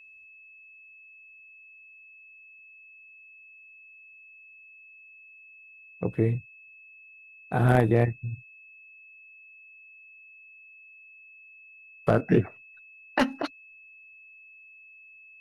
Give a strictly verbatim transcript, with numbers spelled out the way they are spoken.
Ok. Ah, ya. Pate.